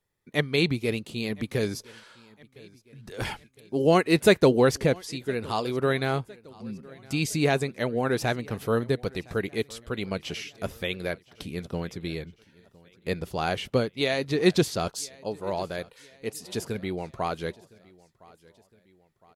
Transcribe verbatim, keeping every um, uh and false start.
and maybe getting Keaton because Warner, it's like the worst kept secret in Hollywood right now. D C hasn't and Warner's haven't confirmed it, but they pretty it's pretty much a, a thing that Keaton's going to be in in the Flash. But yeah, it, it just sucks overall that it's just going to be one project.